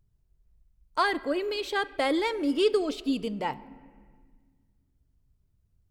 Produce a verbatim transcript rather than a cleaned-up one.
हर कोई म्हेशा पैह्लें मिगी दोश की दिंदा ऐ?